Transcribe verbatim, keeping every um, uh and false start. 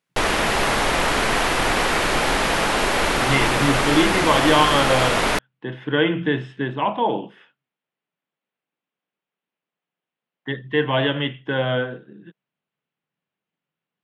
Nee, Mussolini war ja äh, der Freund des, des Adolf. Der, der war ja mit, äh,